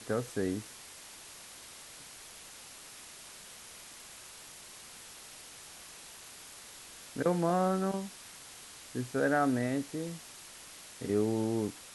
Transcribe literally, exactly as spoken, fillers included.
Até o seis. Meu mano, sinceramente, eu